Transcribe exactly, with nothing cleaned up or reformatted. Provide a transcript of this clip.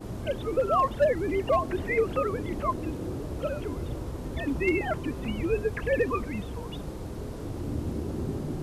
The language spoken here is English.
That's what the law says when you talk to C O two and you talk to hunters. And we have to see you as a credible resource.